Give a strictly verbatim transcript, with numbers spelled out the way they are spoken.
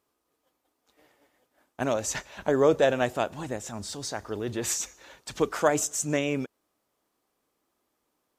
I know, I wrote that and I thought, boy, that sounds so sacrilegious to put Christ's name